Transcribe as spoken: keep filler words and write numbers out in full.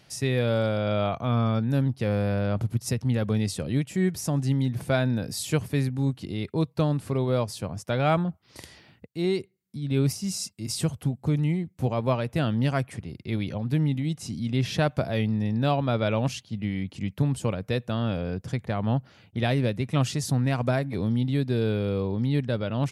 C'est euh, un homme qui a un peu plus de sept mille abonnés sur YouTube, cent dix mille fans sur Facebook et autant de followers sur Instagram. Et il est aussi et surtout connu pour avoir été un miraculé. Et oui, en deux mille huit, il échappe à une énorme avalanche qui lui, qui lui tombe sur la tête, hein, euh, très clairement. Il arrive à déclencher son airbag au milieu de, au milieu de l'avalanche.